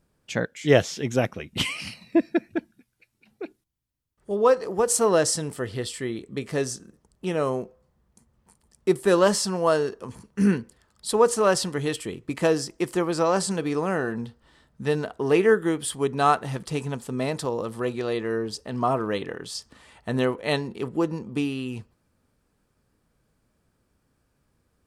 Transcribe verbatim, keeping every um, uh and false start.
church. Yes, exactly. Well, what what's the lesson for history? Because, you know, if the lesson was... so what's the lesson for history? Because if there was a lesson to be learned, then later groups would not have taken up the mantle of regulators and moderators. And there and it wouldn't be...